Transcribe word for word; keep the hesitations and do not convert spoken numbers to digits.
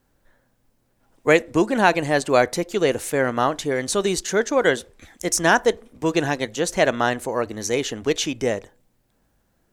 Right, Bugenhagen has to articulate a fair amount here. And so these church orders, it's not that Bugenhagen just had a mind for organization, which he did.